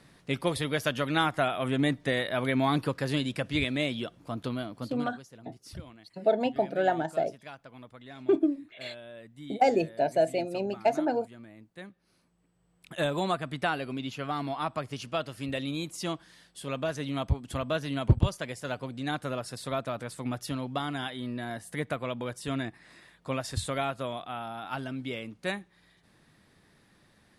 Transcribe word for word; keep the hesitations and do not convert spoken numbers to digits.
Nel corso di questa giornata ovviamente avremo anche occasione di capire meglio, quantomeno, quantomeno questa è l'ambizione. Por mí compró la masa. Si tratta quando parliamo eh, di ya listo, eh, o sea, si en mi caso me gusta. Ovviamente. Eh, Roma Capitale, come dicevamo, ha partecipato fin dall'inizio sulla base di una, sulla base di una proposta che è stata coordinata dall'assessorato alla trasformazione urbana in uh, stretta collaborazione con l'assessorato uh, all'ambiente.